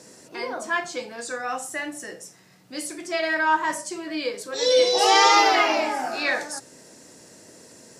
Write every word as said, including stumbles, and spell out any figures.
and Ew. touching. Those are all senses. Mister Potato Head all has two of these. What are these? Ears. Ears.